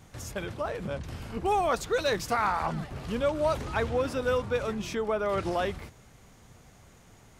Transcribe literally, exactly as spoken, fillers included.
Instead of playing there. Whoa, Skrillex time! You know what? I was a little bit unsure whether I would like